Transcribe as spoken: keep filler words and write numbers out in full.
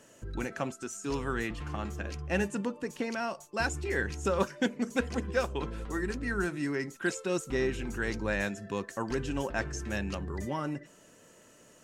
when it comes to Silver Age content. And it's a book that came out last year. So there we go. We're going to be reviewing Christos Gage and Greg Land's book, Original X-Men number one.